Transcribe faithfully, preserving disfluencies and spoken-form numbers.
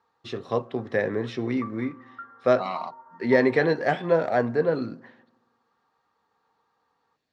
الخط وما بتعملش و، و. ف آه. يعني كانت إحنا عندنا ال